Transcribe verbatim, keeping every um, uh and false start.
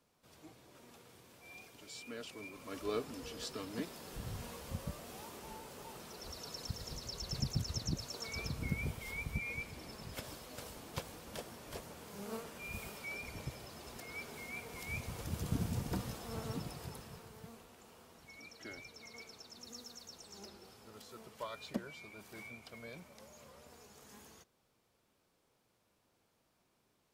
Just smashed one with my glove and she stung me. Okay. I'm going to set the box here so that they can come in.